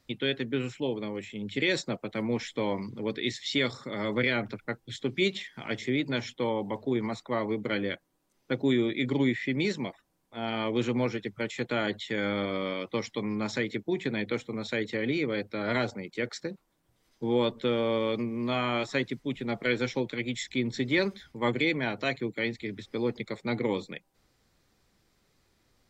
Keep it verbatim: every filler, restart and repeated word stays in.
И то это, безусловно, очень интересно, потому что вот из всех вариантов, как поступить, очевидно, что Баку и Москва выбрали такую игру эвфемизмов. Вы же можете прочитать то, что на сайте Путина, и то, что на сайте Алиева, это разные тексты. Вот, на сайте Путина произошел трагический инцидент во время атаки украинских беспилотников на Грозный.